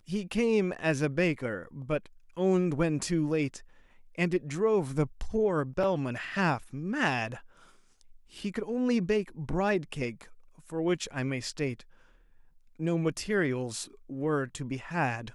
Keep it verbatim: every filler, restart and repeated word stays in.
He came as a baker, but owned when too late, and it drove the poor bellman half mad. He could only bake bride cake, for which I may state, no materials were to be had.